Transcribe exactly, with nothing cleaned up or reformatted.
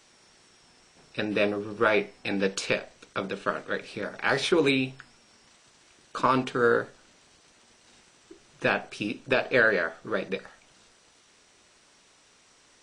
and then right in the tip of the front right here. Actually contour that piece, that area right there.